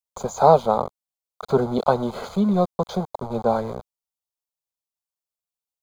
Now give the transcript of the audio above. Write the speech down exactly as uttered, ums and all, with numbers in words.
cesarza, który mi ani chwili odpoczynku nie daje.